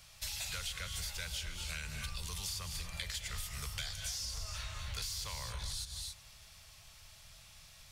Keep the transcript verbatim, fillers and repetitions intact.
Dutch got the statue and a little something extra from the bats. The SARS.